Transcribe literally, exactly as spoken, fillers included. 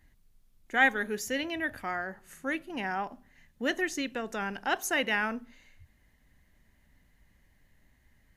driver who's sitting in her car, freaking out, with her seatbelt on, upside down.